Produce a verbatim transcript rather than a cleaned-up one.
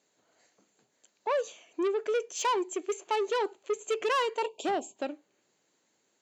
ой не выключайте пусть поет пусть играет оркестр